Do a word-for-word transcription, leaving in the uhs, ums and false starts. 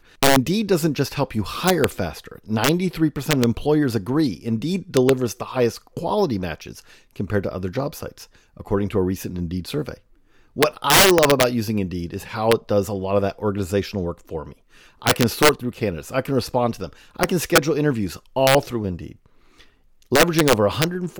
Indeed doesn't just help you hire faster. ninety-three percent of employers agree Indeed delivers the highest quality matches compared to other job sites, according to a recent Indeed survey. What I love about using Indeed is how it does a lot of that organizational work for me. I can sort through candidates. I can respond to them. I can schedule interviews all through Indeed. Leveraging over one hundred